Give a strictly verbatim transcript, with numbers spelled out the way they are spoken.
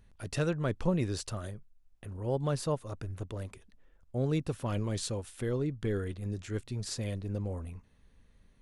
I tethered my pony this time and rolled myself up in the blanket, only to find myself fairly buried in the drifting sand in the morning.